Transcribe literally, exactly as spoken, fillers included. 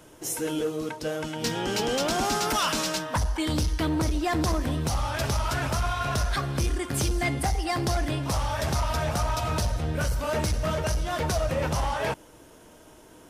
सलूटम दिल कमरिया मोरे तिरछी नजरिया मोरे